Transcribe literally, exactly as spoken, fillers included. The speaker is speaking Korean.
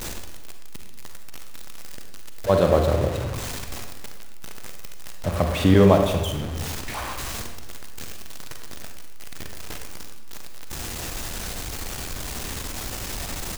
맞아 맞아 맞아. 약간 비유 맞춰주는.